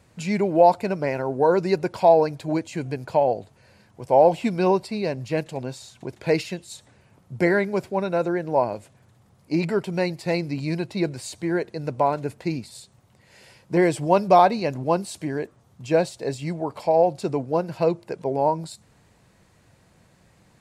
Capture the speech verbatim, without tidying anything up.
you to walk in a manner worthy of the calling to which you have been called, with all humility and gentleness, with patience, bearing with one another in love, eager to maintain the unity of the Spirit in the bond of peace. There is one body and one Spirit, just as you were called to the one hope that belongs